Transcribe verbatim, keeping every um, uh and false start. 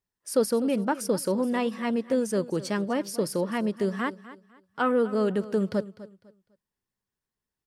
Xổ số miền Bắc xổ số hôm nay hai mươi tư giờ của trang web xổ số hai mươi tư h. o r g được tường thuật.